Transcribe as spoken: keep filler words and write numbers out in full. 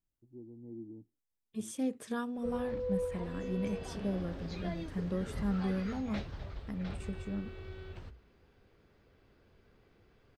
Ya da ne bileyim. Bir şey travmalar mesela yine etkili olabilir. Evet hani doğuştan diyorum ama hani bu çocuğun